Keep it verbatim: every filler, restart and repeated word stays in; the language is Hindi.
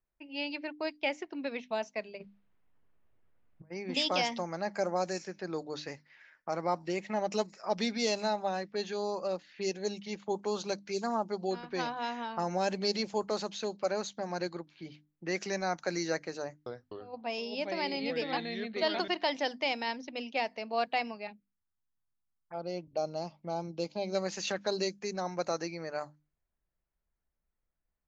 ये ये फिर कोई कैसे तुम पे विश्वास कर ले। भाई ठीक है। विश्वास तो हम है ना करवा देते थे लोगों से। और अब आप देखना, मतलब अभी भी है ना वहां पे जो फेयरवेल की फोटोज लगती है ना वहां पे बोर्ड हाँ पे, हाँ हाँ हाँ। हमारी मेरी फोटो सबसे ऊपर है उसमें, हमारे ग्रुप की। देख लेना आप कल ही जाके जाए। ओ भाई ओ ये तो भाई मैंने नहीं ये तो देखा। मैंने नहीं चल तो देखा। फिर कल चलते हैं, मैम से मिल के आते हैं, बहुत टाइम हो गया। अरे डन है मैम, देखना एकदम ऐसे शक्ल देखते ही नाम बता देगी मेरा।